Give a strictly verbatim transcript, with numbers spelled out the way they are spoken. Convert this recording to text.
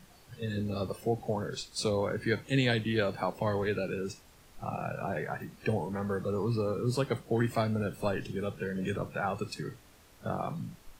in uh, the Four Corners. So if you have any idea of how far away that is, uh, I, I don't remember, but it was a it was like a forty-five minute flight to get up there and to get up to altitude. Um,